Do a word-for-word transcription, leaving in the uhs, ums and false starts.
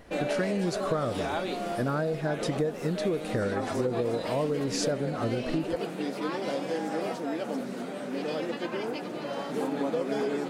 The train was crowded, and I had to get into a carriage where there were already seven other people.